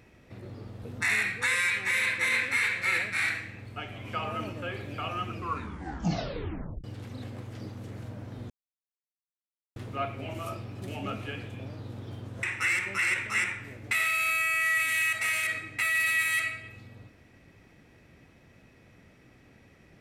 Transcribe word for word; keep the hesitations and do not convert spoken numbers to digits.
Thank you. Shot number two, shot number three. Would you like to warm up? Warm up, Jason.